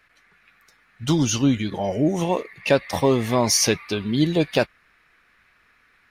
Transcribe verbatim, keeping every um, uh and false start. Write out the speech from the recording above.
douze rue du Grand Rouvre, quatre-vingt-sept mille quatre.